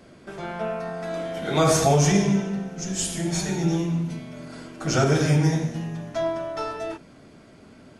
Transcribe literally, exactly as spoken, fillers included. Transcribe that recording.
Et ma frangine, juste une féminine que j'avais aimée.